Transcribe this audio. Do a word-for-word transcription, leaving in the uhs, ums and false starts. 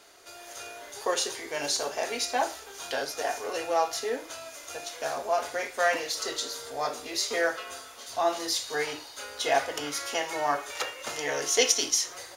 Of course, if you're going to sew heavy stuff, it does that really well too. But you've got a lot of great variety of stitches with a lot of use here on this great Japanese Kenmore in the early sixties.